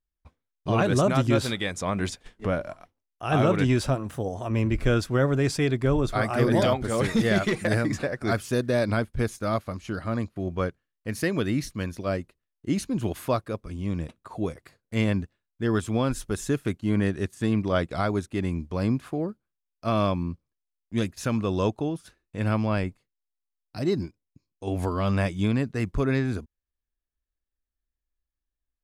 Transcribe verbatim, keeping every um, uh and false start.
Oh, I love to use nothing against Saunders, yeah. but I, I love to use Hunt and Full. I mean, because wherever they say to go is where I, I go. Don't go. Yeah, yeah, yeah, exactly. I've said that, and I've pissed off. I'm sure Hunting Full, but and same with Eastman's. Like Eastman's will fuck up a unit quick, and there was one specific unit. It seemed like I was getting blamed for, um, like some of the locals, and I'm like, I didn't overrun that unit. They put it as a